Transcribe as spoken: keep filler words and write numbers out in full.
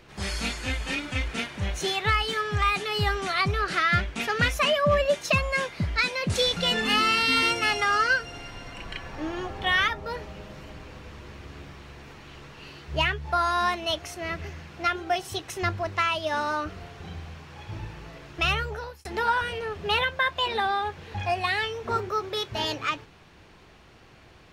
Sira yung ano, yung ano ha. Sumasayo ulit siya ng ano, chicken and ano, mm, crab. Yan po, next na, number six na po tayo. Merong ghost doon. Merong papelo. Kailangan ko gubitin at